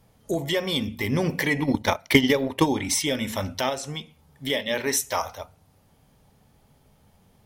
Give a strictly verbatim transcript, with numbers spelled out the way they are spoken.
Ovviamente non creduta che gli autori siano i fantasmi, viene arrestata.